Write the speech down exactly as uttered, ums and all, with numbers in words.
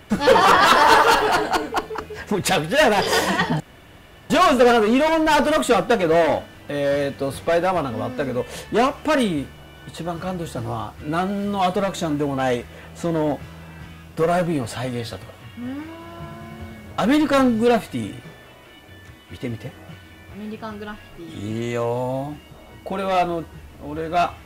むちゃくちゃやな。ジョーズとかなんかいろんなアトラクションあったけど、えー、とスパイダーマンなんかもあったけど、やっぱり一番感動したのは何のアトラクションでもないそのドライブインを再現したとか。アメリカングラフィティ見てみて。アメリカングラフィティいいよ。これはあの俺が